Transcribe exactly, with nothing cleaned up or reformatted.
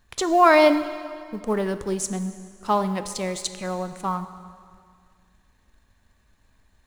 Mister Warren, reported the policeman, calling upstairs to Carol and Fong.